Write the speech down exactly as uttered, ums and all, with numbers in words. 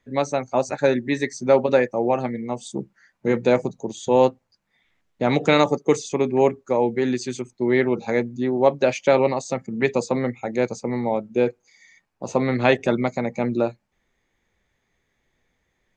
مثلا خلاص اخد البيزكس ده وبدأ يطورها من نفسه ويبدأ ياخد كورسات. يعني ممكن انا اخد كورس سوليد وورك او بي ال سي سوفت وير والحاجات دي، وابدا اشتغل وانا اصلا في البيت، اصمم حاجات، اصمم معدات، اصمم هيكل مكنه كامله.